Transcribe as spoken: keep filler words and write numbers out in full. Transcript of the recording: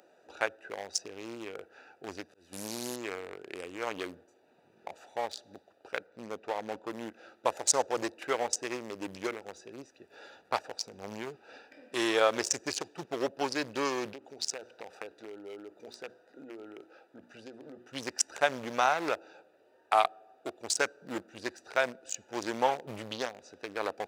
près de tueurs en série euh, aux États-Unis euh, et ailleurs. Il y a eu en France beaucoup de prêtres notoirement connus, pas forcément pour des tueurs en série, mais des violeurs en série, ce qui n'est pas forcément mieux. Et, euh, mais c'était surtout pour opposer deux, deux concepts, en fait. Le, le, le concept le, le, le, plus, le plus extrême du mal à, au concept le plus extrême, supposément, du bien, c'est-à-dire la pensée